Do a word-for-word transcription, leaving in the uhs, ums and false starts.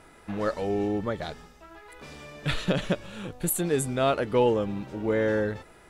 Where, oh my god. Piston is not a golem where